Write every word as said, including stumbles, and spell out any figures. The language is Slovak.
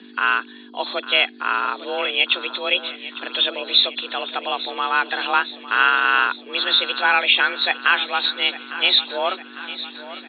a ochote a vôli niečo vytvoriť, pretože bol vysoký, tá lopta bola pomalá, drhla a my sme si vytvárali šance až vlastne neskôr,